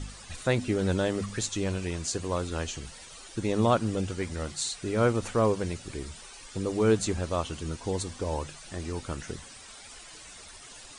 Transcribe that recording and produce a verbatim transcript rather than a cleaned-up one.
I thank you in the name of Christianity and civilization, for the enlightenment of ignorance, the overthrow of iniquity, and the words you have uttered in the cause of God and your country.